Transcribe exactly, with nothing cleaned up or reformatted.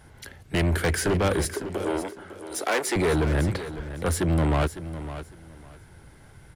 Neben Quecksilber ist Brom das einzige Element, das im Normalzustand